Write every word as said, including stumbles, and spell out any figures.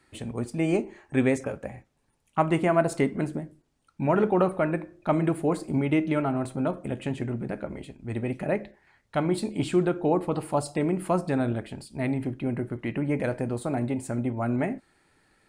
को, इसलिए ये रिवाइज करते हैं। अब देखिए हमारे स्टेटमेंट्स में, model code of conduct come into force immediately on announcement of election schedule by the commission. Very very correct. Commission issued the code for the first time in first general elections nineteen fifty one two fifty to. ये गलत है दोस्तों, nineteen seventy one में